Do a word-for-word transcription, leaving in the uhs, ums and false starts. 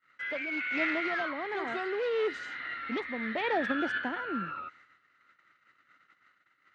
Está bien, bien medio la lona. ¡Don Juan Luis! ¿Y los bomberos dónde están?